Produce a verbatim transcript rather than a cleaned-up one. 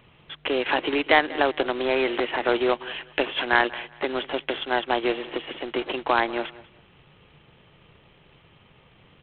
que facilitan la autonomía y el desarrollo personal de nuestras personas mayores de sesenta y cinco años.